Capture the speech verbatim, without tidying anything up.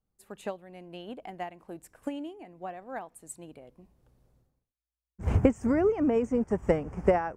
for children in need, and that includes cleaning and whatever else is needed. It's really amazing to think that